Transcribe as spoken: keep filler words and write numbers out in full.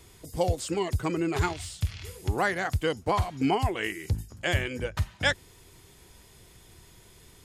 Paul Smart coming in the house right after Bob Marley and X.